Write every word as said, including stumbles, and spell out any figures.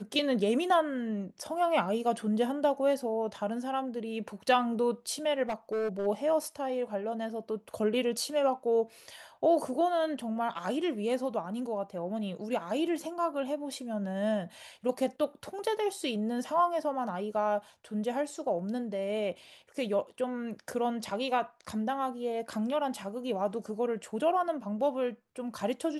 듣기는 예민한 성향의 아이가 존재한다고 해서 다른 사람들이 복장도 침해를 받고 뭐 헤어스타일 관련해서 또 권리를 침해받고 어 그거는 정말 아이를 위해서도 아닌 것 같아요. 어머니 우리 아이를 생각을 해 보시면은 이렇게 또 통제될 수 있는 상황에서만 아이가 존재할 수가 없는데 이렇게 여 좀 그런 자기가 감당하기에 강렬한 자극이 와도 그거를 조절하는 방법을 좀 가르쳐 주지